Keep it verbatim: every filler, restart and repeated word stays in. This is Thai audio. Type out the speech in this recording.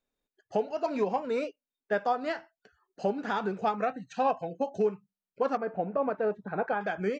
ผมก็ต้องอยู่ห้องนี้แต่ตอนเนี้ยผมถามถึงความรับผิดชอบของพวกคุณว่าทำไมผมต้องมาเจอสถานการณ์แบบนี้